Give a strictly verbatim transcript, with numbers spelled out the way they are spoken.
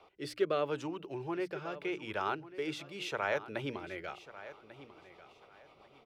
اس کے باوجود انہوں نے کہا کہ ایران پیشگی شرائط نہیں مانے گا۔